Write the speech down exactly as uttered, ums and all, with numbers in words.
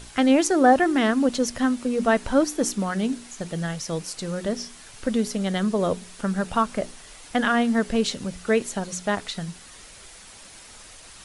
"And here's a letter, ma'am, which has come for you by post this morning," said the nice old stewardess, producing an envelope from her pocket, and eyeing her patient with great satisfaction.